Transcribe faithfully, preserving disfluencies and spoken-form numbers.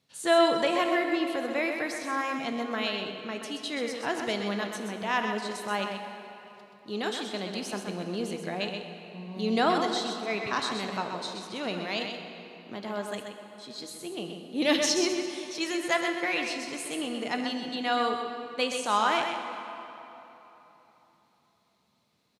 So they had heard me for the very first time, and then my, my teacher's husband went up to my dad and was just like, you know she's going to do something with music, right? You know that she's very passionate about what she's doing, right? My dad was like, she's just singing. You know, she's, she's in seventh grade. She's just singing. I mean, you know, they saw it.